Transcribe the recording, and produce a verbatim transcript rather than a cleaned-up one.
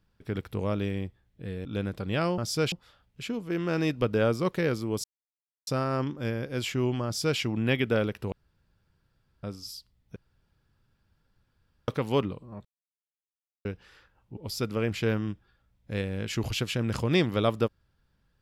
כאלקטורלי לנתניהו. מעשה, ושוב, אם אני אתבדע, אז אוקיי, אז הוא עושה איזשהו מעשה שהוא נגד האלקטורלי. אז הכבוד לו. הוא עושה דברים שהם, שהוא חושב שהם נכונים, ולאו דבר